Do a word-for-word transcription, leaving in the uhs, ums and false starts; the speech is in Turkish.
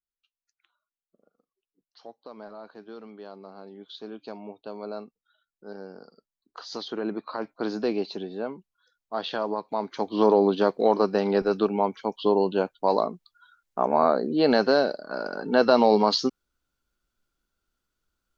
Çok da merak ediyorum bir yandan. Hani yükselirken muhtemelen e, kısa süreli bir kalp krizi de geçireceğim. Aşağı bakmam çok zor olacak. Orada dengede durmam çok zor olacak falan. Ama yine de e, neden olmasın?